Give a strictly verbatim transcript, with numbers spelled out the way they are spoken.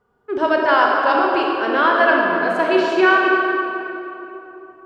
भवता कमपि अनादरं न सहिष्यामि।